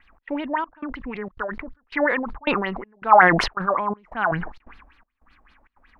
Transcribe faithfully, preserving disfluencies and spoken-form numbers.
So he had not come to Peter's door to secure and replace the guards for her only son.